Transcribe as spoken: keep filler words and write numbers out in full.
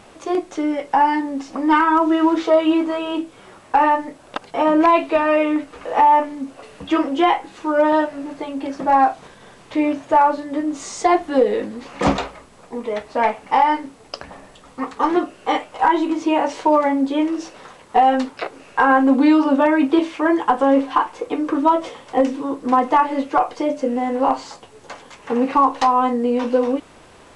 And now we will show you the um, uh, Lego um, jump jet from, I think it's about two thousand seven. Oh dear, sorry. Um, on the, uh, as you can see, it has four engines, um, and the wheels are very different, as I've had to improvise, as my dad has dropped it and then lost, and we can't find the other wheel.